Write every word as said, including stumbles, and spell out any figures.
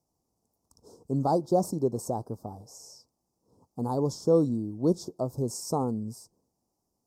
Invite Jesse to the sacrifice, and I will show you which of his sons